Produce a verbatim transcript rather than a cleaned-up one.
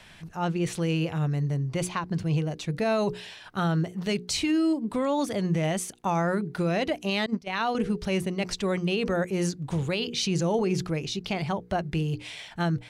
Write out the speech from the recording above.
obviously, um, and then this happens when he lets her go. Um, the two girls in this are good. Ann Dowd, who plays the next door neighbor, is great. She's always great. She can't help but be. Um,